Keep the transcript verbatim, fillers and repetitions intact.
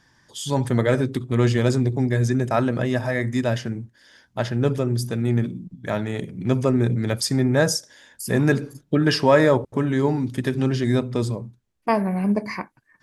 خصوصا في مجالات التكنولوجيا لازم نكون جاهزين نتعلم اي حاجة جديدة عشان عشان نفضل مستنين ال... يعني نفضل م- منافسين الناس، صح. لان ال- كل شوية وكل يوم في تكنولوجيا جديدة بتظهر. فعلا عندك حق.